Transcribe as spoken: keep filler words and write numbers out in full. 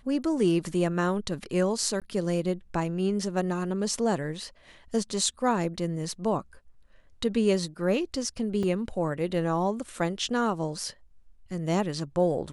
We believe the amount of ill circulated by means of anonymous letters, as described in this book, to be as great as can be imported in all the French novels, and that is a bold